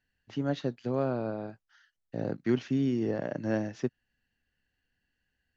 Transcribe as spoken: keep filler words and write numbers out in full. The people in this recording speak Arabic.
في مشهد اللي هو آه، بيقول فيه آه، انا سبت